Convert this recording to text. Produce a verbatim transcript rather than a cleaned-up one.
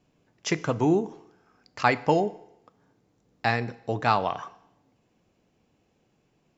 Chic-A-Boo, Typo, and Ogawa.